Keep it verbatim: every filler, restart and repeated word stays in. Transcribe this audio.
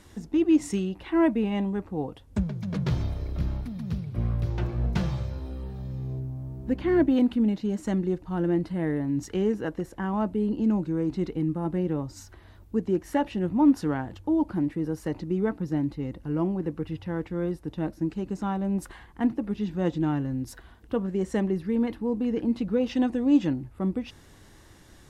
B B C Caribbean Report. The Caribbean Community Assembly of Parliamentarians is at this hour being inaugurated in Barbados. With the exception of Montserrat, all countries are said to be represented, along with the British territories, the Turks and Caicos Islands and the British Virgin Islands. Top of the Assembly's remit will be the integration of the region from British